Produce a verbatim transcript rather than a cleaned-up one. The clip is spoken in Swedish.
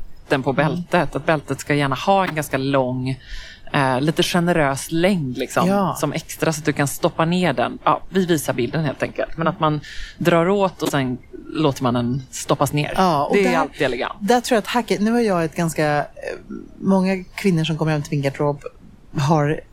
på bältet. Att bältet ska gärna ha en ganska lång, eh, lite generös längd liksom, ja. som extra så att du kan stoppa ner den. Ja, vi visar bilden helt enkelt. Men att man drar åt och sen låter man den stoppas ner. Ja, och det där, är alltid elegant. Där tror jag att hacket, nu har jag ett ganska, många kvinnor som kommer hem till min garderob har